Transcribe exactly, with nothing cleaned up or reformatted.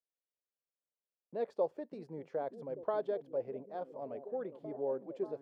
Next, I'll fit these new tracks to my project by hitting F on my QWERTY keyboard, which is a